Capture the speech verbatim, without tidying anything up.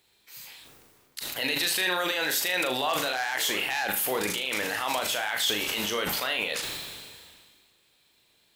And they just didn't really understand the love that I actually had for the game and how much I actually enjoyed playing it.